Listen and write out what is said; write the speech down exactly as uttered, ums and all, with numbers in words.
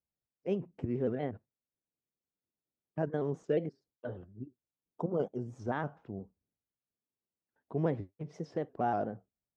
É incrível, né? Cada um segue sua vida. Como é exato, como a gente se separa.